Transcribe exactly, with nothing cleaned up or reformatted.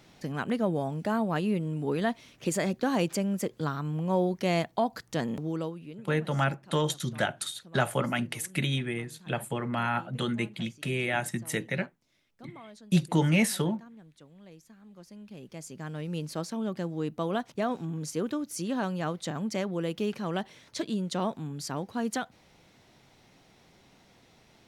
成立呢個皇家委員會咧，其實亦都係正值南澳嘅 Ogden 護老院。Puede tomar todos tus datos, la forma en que escribes, la forma donde cliqueas, etcétera. Y con eso，擔任總理三個星期嘅時間裏面所收到嘅匯報咧，有唔少都指向有長者護理機構咧出現咗唔守規則。